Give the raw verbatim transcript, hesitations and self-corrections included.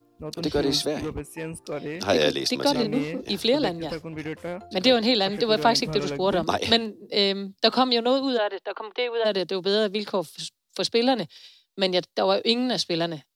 Det gør det svært. Har jeg læst det mig til. Det gør det nu i flere lande, ja. Men det var en helt anden. Det var faktisk ikke det, du spurgte om. Nej. Men øhm, der kom jo noget ud af det. Der kom det ud af det. Det var bedre vilkår for, for spillerne. Men ja, der var jo ingen af spillerne,